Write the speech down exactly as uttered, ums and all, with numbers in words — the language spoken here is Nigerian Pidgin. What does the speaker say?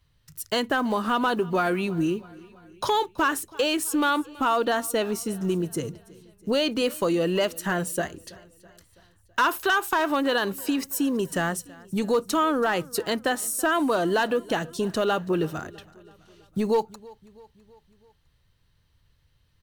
enter Muhammadu Buhari way, come pass Aceman Powder Services Limited, wey dey for your left hand side. After five hundred fifty meters, you go turn right to enter Samuel Ladoke Akintola Boulevard. You go